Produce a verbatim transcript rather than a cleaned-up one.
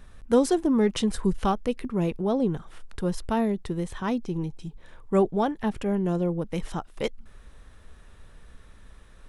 Those of the merchants who thought they could write well enough to aspire to this high dignity wrote one after another what they thought fit.